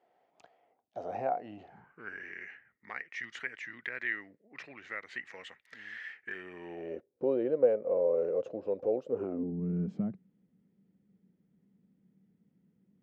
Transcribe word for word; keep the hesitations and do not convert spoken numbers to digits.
Altså her i øh, maj tyve treogtyve, der er det jo utrolig svært at se for sig. Mm. Øh, Både Ellemann og, og Troels Lund Poulsen har jo øh, sagt,